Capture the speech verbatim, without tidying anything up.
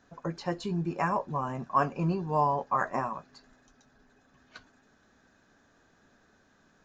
or touching the outline on any wall are out.